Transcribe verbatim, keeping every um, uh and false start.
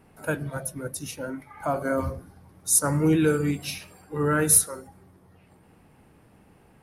Third mathematician, Pavel Samuilovich Urysohn.